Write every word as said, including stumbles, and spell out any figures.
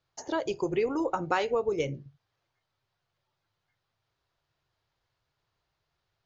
i cobriu-lo amb aigua bullent.